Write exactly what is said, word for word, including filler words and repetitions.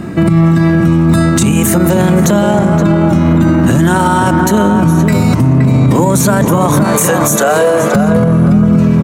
Tief im Winter, in der Arktis, wo es seit Wochen finster ist.